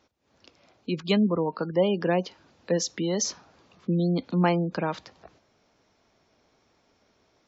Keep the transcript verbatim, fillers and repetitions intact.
Евген Бро. Когда играть эс пи эс в Майнкрафт?